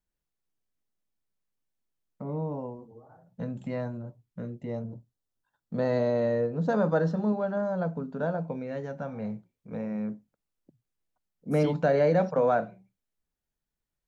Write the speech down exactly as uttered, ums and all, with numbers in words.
Oh, entiendo, entiendo. Me, no sé, me parece muy buena la cultura de la comida ya también. Me, me Sí, gustaría ir a probar.